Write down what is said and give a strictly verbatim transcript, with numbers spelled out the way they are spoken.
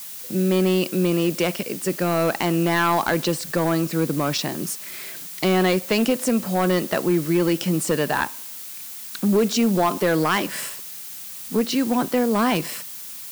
many, many decades ago and now are just going through the motions. And I think it's important that we really consider that. Would you want their life? Would you want their life?